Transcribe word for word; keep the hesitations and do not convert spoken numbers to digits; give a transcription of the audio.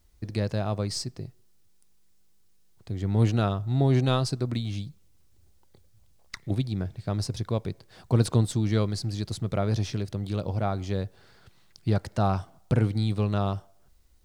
G T A Vice City. Takže možná, možná se to blíží. Uvidíme, necháme se překvapit. Konec konců, že jo, myslím si, že to jsme právě řešili v tom díle o hrách, že jak ta první vlna